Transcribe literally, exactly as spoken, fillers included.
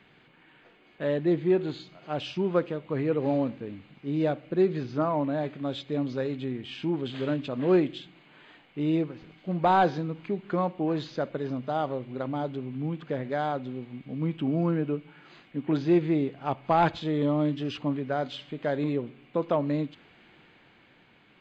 É, devido à chuva que ocorreram ontem e a previsão, né, que nós temos aí de chuvas durante a noite, e com base no que o campo hoje se apresentava, o gramado muito carregado, muito úmido, inclusive a parte onde os convidados ficariam totalmente